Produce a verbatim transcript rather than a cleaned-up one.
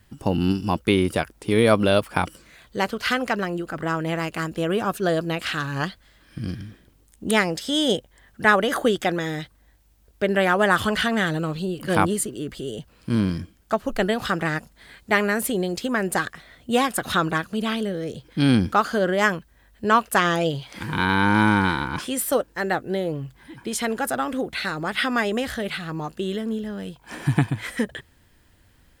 ผมหมอปีจาก Theory of Love ครับและทุกท่านกำลังอยู่กับเราในรายการ Theory of Love นะคะอย่างที่เราได้คุยกันมาเป็นระยะเวลาค่อนข้างนานแล้วเนาะพี่เกินยี่สิบ อี พี อืมก็พูดกันเรื่องความรักดังนั้นสิ่งหนึ่งที่มันจะแยกจากความรักไม่ได้เลยก็คือเรื่องนอกใจที่สุดอันดับหนึ่งดิฉันก็จะต้องถูกถามว่าทำไมไม่เคยถามหมอปีเรื่องนี้เลย